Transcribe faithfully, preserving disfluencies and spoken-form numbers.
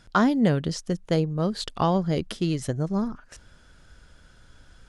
I noticed that they most all had keys in the locks.